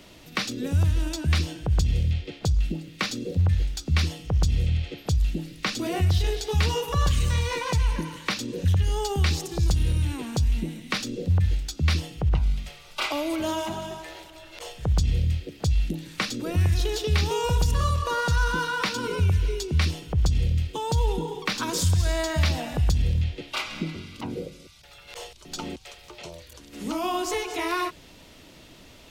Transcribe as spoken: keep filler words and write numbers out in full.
Rosie got